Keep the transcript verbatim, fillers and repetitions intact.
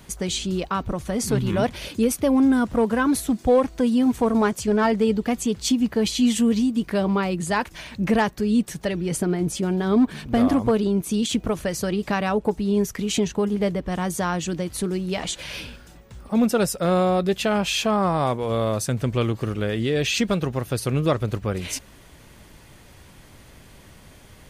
și a profesorilor. Mm-hmm. Este un program suport informațional de educație civică și juridică, mai exact, gratuit, trebuie să menționăm, da. pentru părinții și profesorii care au copiii înscriși în școlile de pe raza județului Iași. Am înțeles. Deci așa se întâmplă lucrurile. E și pentru profesori, nu doar pentru părinți.